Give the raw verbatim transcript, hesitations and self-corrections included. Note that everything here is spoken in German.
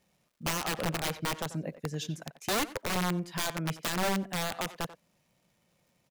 war auch im Bereich Mergers and Acquisitions aktiv und habe mich dann äh, auf das